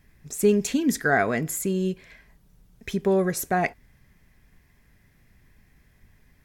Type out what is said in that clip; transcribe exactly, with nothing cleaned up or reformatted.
seeing teams grow and see people respect